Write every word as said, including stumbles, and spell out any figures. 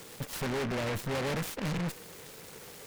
Absolut, la F. Llavors,